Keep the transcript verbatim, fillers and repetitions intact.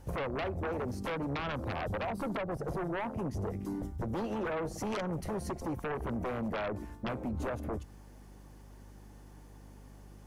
for a lightweight and sturdy monopod that also doubles as a walking stick. The B E O C M two sixty-four from Vanguard might be just what you